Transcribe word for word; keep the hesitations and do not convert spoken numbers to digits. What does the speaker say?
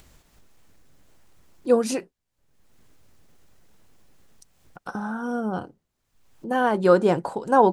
用日啊，那有点酷。那我